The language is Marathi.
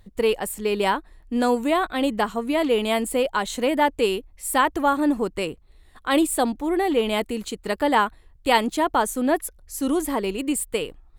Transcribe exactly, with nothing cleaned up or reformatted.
त्रे असलेल्या नवव्या आणि दहाव्या लेण्यांचे आश्रयदाते सातवाहन होते आणि संपूर्ण लेण्यातील चित्रकला त्यांच्यापासूनच सुरू झालेली दिसते.